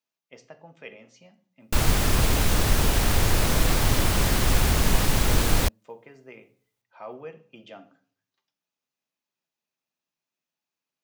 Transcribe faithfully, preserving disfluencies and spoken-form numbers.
Esta conferencia enfoques de Hauer y Young.